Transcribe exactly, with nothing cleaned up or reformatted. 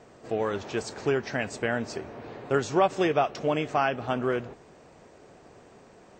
for is just clear transparency. There's roughly about twenty-five hundred